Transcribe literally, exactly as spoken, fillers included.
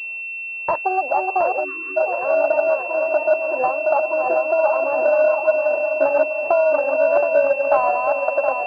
আসলে